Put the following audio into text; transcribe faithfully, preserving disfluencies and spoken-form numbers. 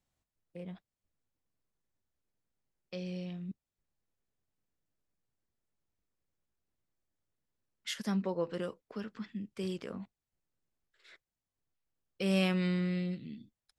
Espera. Eh, yo tampoco, pero cuerpo entero. Em,